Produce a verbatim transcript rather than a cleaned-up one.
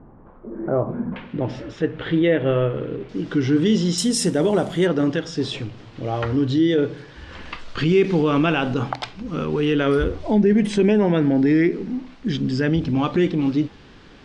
Alors, dans cette prière euh, que je vise ici, c'est d'abord la prière d'intercession. Voilà, on nous dit euh, prier pour un malade. Euh, vous voyez là, euh, en début de semaine, on m'a demandé, j'ai des amis qui m'ont appelé, qui m'ont dit